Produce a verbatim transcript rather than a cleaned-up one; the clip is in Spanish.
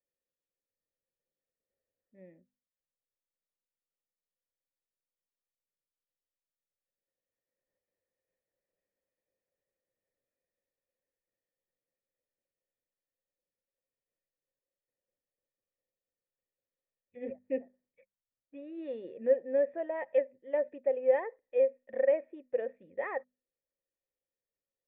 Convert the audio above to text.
Mm, sí, no, no es sola, es la hospitalidad, es reciprocidad.